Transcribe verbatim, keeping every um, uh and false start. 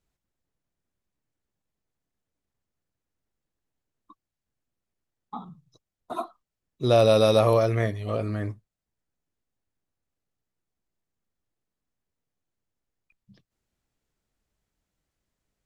لا لا لا لا، هو ألماني، هو ألماني.